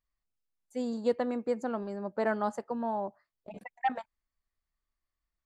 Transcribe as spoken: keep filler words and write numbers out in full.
Sí, yo también pienso lo mismo, pero no sé cómo exactamente.